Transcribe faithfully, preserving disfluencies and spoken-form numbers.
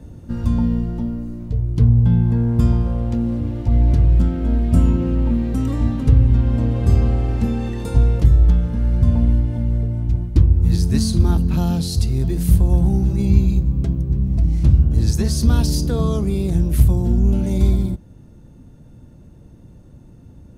Is this my past here before me? Is this my story unfolding?